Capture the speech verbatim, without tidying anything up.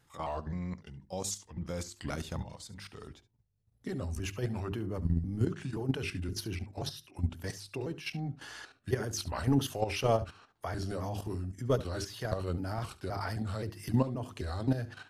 Fragen in Ost und West gleichermaßen stellt. Genau, wir sprechen heute über mögliche Unterschiede zwischen Ost- und Westdeutschen. Wir als Meinungsforscher weisen ja auch über dreißig Jahre nach der Einheit immer noch gerne